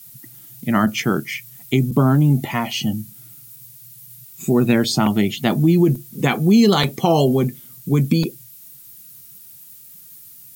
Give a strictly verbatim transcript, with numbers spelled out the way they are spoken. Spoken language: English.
in our church, a burning passion for their salvation, that we would, that we, like Paul, would, would be